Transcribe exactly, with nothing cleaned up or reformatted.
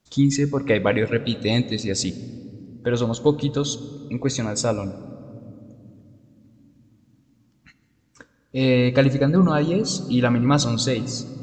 quince porque hay varios repitentes y así, pero somos poquitos en cuestión al salón. Eh, califican de uno a diez y la mínima son seis.